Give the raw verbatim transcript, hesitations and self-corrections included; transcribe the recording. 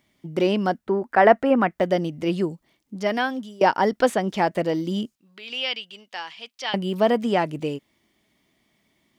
ದ್ರೆ ಮತ್ತು ಕಳಪೆ ಮಟ್ಟದ ನಿದ್ರೆಯು ಜನಾಂಗೀಯ ಅಲ್ಪಸಂಖ್ಯಾತರಲ್ಲಿ ಬಿಳಿಯರಿಗಿಂತ ಹೆಚ್ಚಾಗಿ ವರದಿಯಾಗಿದೆ.